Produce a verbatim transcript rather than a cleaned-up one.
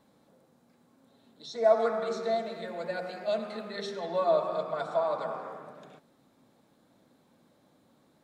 You see, I wouldn't be standing here without the unconditional love of my Father.